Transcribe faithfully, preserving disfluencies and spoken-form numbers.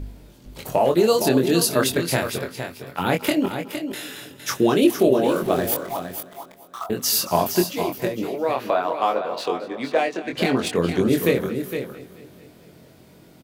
Quality of those Quality images are spectacular. Are spectacular. I can, I can, twenty-four by five. It's off the JPEG, no raw file out of it. So you guys at the camera store, do me a favor.